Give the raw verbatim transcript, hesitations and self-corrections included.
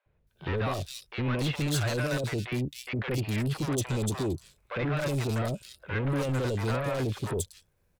లేదా ఈ మనిషిని హైదరాబాద్ పెట్టి ఇక్కడికి ఇంటికి వచ్చినందుకు పరిహారం కింద రెండు వందల దినారాలు ఇచ్చుకో.